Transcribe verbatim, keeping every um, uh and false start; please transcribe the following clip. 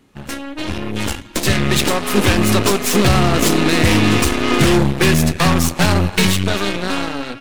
Teppich klopfen, Fenster putzen, Rasen mähen. Du bist Hausherr, ich Personal.